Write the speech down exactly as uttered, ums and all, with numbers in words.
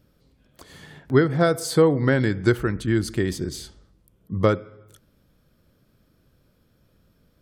We've had so many different use cases, but